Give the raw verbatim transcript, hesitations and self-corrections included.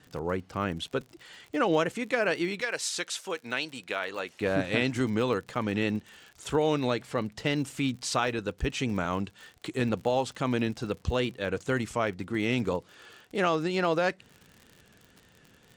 at the right times. But you know what? If you got a if you got a six foot ninety guy like uh, Andrew Miller coming in, throwing like from ten feet side of the pitching mound, and the ball's coming into the plate at a thirty-five degree angle, you know, the, you know that